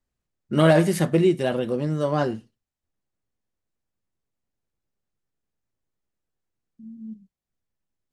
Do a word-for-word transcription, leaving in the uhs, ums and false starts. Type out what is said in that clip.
No la viste esa peli, te la recomiendo mal.